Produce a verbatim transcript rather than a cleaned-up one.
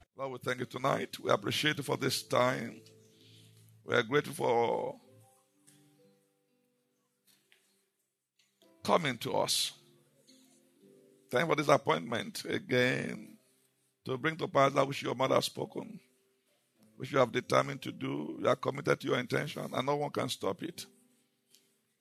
Lord, we thank you tonight. We appreciate you for this time. We are grateful for coming to us. Thank you for this appointment again to bring to pass that which your mother has spoken, which you have determined to do. You are committed to your intention, and no one can stop it.